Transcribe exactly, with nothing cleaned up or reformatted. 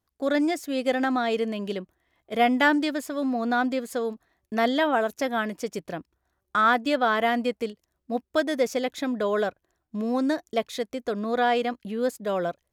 കുറഞ്ഞ സ്വീകരണമായിരുന്നെങ്കിലും രണ്ടാം ദിവസവും മൂന്നാം ദിവസവും നല്ല വളർച്ച കാണിച്ച ചിത്രം, ആദ്യ വാരാന്ത്യത്തിൽ മുപ്പത് ദശലക്ഷം ഡോളർ (മൂന്ന് ലക്ഷത്തിതൊണ്ണൂറായിരം യുഎസ് ഡോളർ)